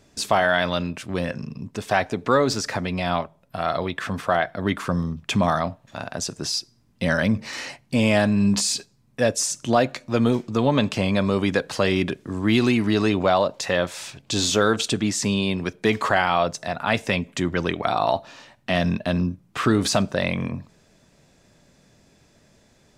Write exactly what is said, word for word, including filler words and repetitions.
Fire Island, when the fact that Bros is coming out uh, a week from Friday, a week from tomorrow, uh, as of this airing, and that's like the mo- the Woman King, a movie that played really, really well at TIFF, deserves to be seen with big crowds, and I think do really well and and prove something